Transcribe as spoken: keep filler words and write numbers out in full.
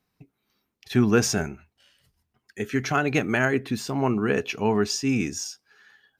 to listen. If you're trying to get married to someone rich overseas,